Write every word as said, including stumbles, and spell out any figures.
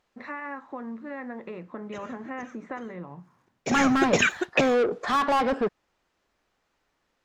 ฆ่าคนเพื่อนางเอกคนเดียวทั้งห้าซีซั่นเลยเหรอ? ไม่ ๆ คือภาคแรกก็คือ